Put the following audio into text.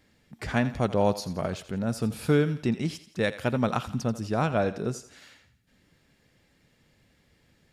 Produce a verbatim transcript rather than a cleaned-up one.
kein Pardon zum Beispiel. Ne? So ein Film, den ich, der gerade mal achtundzwanzig Jahre alt ist,